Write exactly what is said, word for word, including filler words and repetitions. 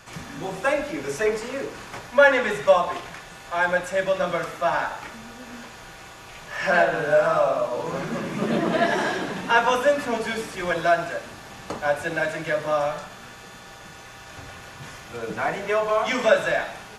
Well, thank you. The same to you. My name is Bobby. I'm at table number five. Hello. I was introduced to you in London at the Nightingale Bar. The Nightingale Bar? You were there.